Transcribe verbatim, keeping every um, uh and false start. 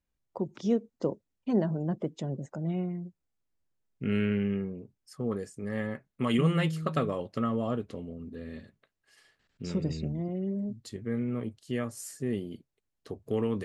こうギュッと変な風になってっちゃうんですかね。うーん、そうですね。まあ、いうろんな生き方ん。が大人はあると思うんで、うそうですよん、ね。自分の生きやすいところ